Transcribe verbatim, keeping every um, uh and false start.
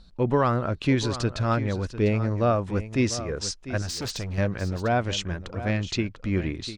Oberon accuses Titania with being in love with Theseus and assisting him in the ravishment of antique beauties.